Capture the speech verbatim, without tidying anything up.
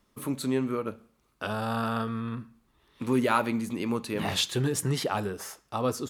funktionieren würde. Ähm... Wohl ja, wegen diesen Emo-Themen. Ja, Stimme ist nicht alles, aber es ist